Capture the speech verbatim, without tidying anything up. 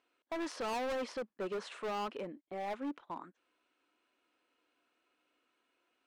and there's always the biggest frog in every pond.